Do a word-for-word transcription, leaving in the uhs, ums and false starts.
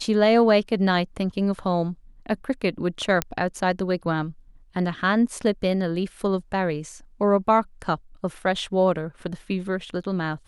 She lay awake at night thinking of home. A cricket would chirp outside the wigwam, and a hand slip in a leaf full of berries, or a bark cup of fresh water for the feverish little mouth.